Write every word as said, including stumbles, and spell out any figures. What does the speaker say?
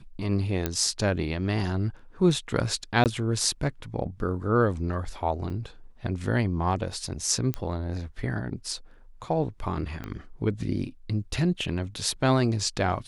in his study a man who was dressed as a respectable burgher of North Holland, and very modest and simple in his appearance, called upon him with the intention of dispelling his doubts